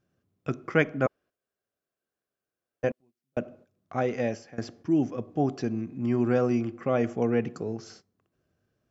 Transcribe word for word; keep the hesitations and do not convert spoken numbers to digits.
A crackdown on networks but I S has proved a potent new rallying cry for radicals.